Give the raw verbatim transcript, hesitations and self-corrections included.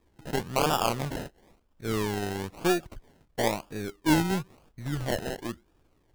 på mange andre øh, frugt og øh, unge, vi holder et